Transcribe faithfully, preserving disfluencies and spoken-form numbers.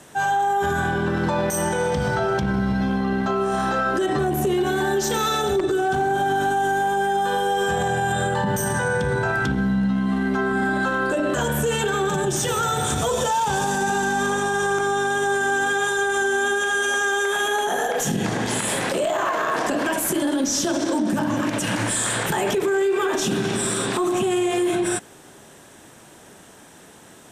Oh God, thank you very much. Okay.